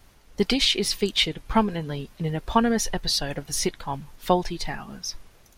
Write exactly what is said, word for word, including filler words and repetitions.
The dish is featured prominently in an eponymous episode of the sitcom "Fawlty Towers".